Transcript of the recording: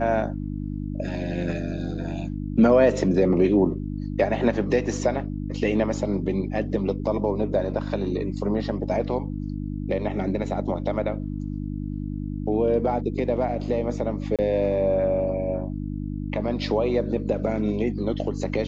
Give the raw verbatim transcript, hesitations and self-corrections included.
آه، مواسم زي ما بيقولوا. يعني احنا في بدايه السنه تلاقينا مثلا بنقدم للطلبه ونبدا ندخل الانفورميشن بتاعتهم، لان احنا عندنا ساعات معتمده. وبعد كده بقى تلاقي مثلا في كمان شويه بنبدا بقى ندخل سكاشن